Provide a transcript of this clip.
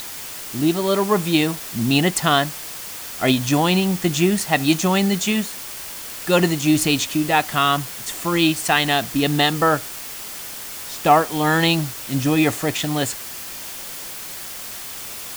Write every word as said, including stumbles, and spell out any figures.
Leave a little review. You mean a ton. Are you joining the Juice? Have you joined the Juice? Go to the juice H Q dot com. It's free. Sign up. Be a member. Start learning. Enjoy your frictionless